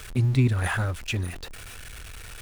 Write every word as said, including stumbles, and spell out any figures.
Indeed I have, Jeanette.